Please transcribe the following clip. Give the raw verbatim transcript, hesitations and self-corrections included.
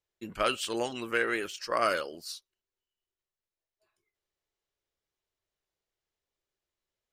Posts along the various trails.